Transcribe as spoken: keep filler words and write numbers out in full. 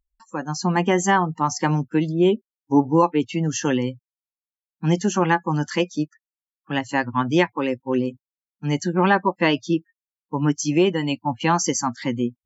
Parfois, dans son magasin, on ne pense qu'à Montpellier, Beaubourg, Béthune ou Cholet. On est toujours là pour notre équipe, pour la faire grandir, pour l'épauler. On est toujours là pour faire équipe, pour motiver, donner confiance et s'entraider.